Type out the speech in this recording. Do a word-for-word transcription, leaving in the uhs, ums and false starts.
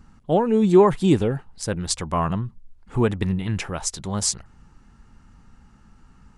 "Or New York either," said Mister Barnum, who had been an interested listener.